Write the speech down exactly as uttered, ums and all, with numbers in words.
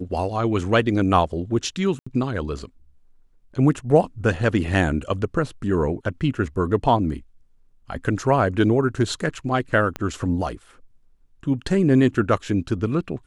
while I was writing a novel which deals with nihilism, and which brought the heavy hand of the press bureau at Petersburg upon me, I contrived, in order to sketch my characters from life, to obtain an introduction to the little